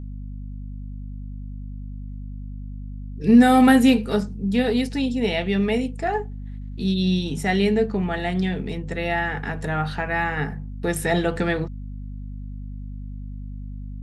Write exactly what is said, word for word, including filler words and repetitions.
No, más bien, os- yo, yo estoy en ingeniería biomédica y saliendo como al año entré a, a trabajar a, pues, en lo que me